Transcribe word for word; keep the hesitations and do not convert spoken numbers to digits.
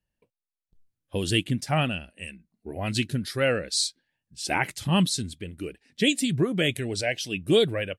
Jose Quintana and Roansy Contreras. Zach Thompson's been good. J T Brubaker was actually good right up